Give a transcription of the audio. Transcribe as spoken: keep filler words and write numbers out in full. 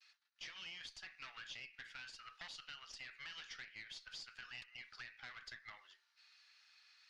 Dual-use technology refers to the possibility of military use of civilian nuclear power technology.